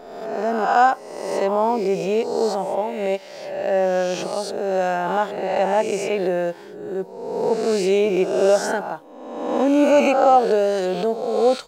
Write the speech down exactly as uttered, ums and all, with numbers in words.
Là n'est pas vraiment dédié aux enfants, mais euh, je pense que la marque Camac essaie de, de proposer des couleurs sympas. Au niveau des cordes, donc on retrouve